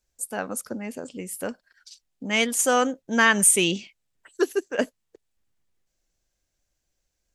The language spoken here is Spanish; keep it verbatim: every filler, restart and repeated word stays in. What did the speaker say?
Estamos con esas, listo. Nelson, Nancy.